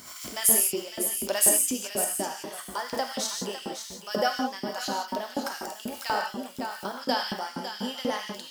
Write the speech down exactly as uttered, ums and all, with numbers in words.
ಸೇವೆಯಲ್ಲಿ ಪ್ರಸಿದ್ಧಿಗೆ ಬಂದ ಅಲ್ತಮಷ್ಗೆ ಬದೌನ್ನಂತಹ ಪ್ರಮುಖ ಊಟವನ್ನು ಅನುದಾನವಾಗಿ ನೀಡಲಾಯಿತು